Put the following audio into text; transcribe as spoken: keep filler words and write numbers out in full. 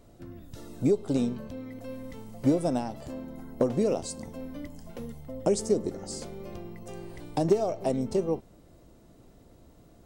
BioClean, BioVanag, or BioElastno are still with us, and they are an integral